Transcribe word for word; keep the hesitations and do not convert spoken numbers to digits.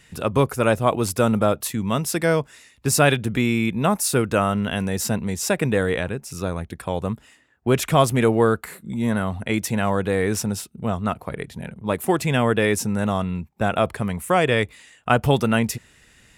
A book that I thought was done about two months ago decided to be not so done, and they sent me secondary edits, as I like to call them, which caused me to work, you know, eighteen-hour days, and it's, well, not quite eighteen, like fourteen-hour days, and then on that upcoming Friday, I pulled a nineteen...